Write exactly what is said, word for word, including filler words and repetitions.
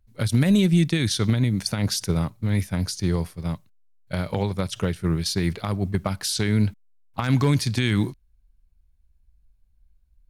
as many of you do. So many thanks to that. Many thanks to you all for that. Uh, all of that's gratefully received. I will be back soon. I'm going to do